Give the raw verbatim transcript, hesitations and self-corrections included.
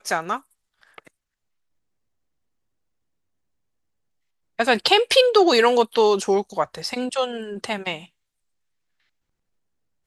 그렇지 않아? 약간 캠핑 도구 이런 것도 좋을 것 같아. 생존템에.